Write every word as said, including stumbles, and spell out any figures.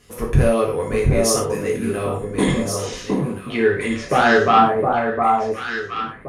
propelled, or maybe it's something that you know, or maybe it's something that, you know, you're inspired by. Inspired by.